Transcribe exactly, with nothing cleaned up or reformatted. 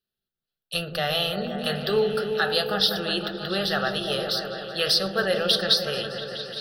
En Caen, el duc havia construït dues abadies i el seu poderós castell.